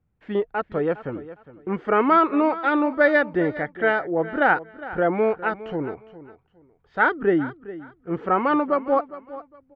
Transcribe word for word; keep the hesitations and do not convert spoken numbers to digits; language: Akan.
fi atoye fem mframa no ano beye den kakra wo bra premo ato no saa bre yi mframa no bebo